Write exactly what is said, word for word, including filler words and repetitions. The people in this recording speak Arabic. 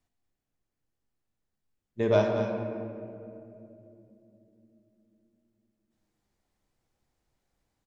ليه بقى؟